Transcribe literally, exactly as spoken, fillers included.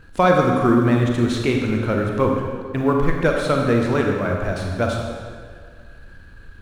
Five of the crew managed to escape in the cutter's boat and were picked up some days later by a passing vessel.